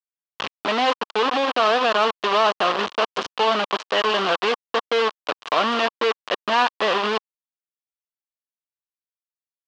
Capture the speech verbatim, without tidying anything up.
Men når fuldmåner overalt i Vasa og vi satte spårna på ställena vitt och fullt och fannefullt ett nära ut.